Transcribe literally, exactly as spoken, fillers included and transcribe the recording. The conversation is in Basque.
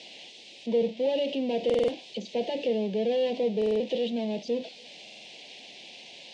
Gorpuarekin batera, ezpatak edo gerrarako beste tresna batzuk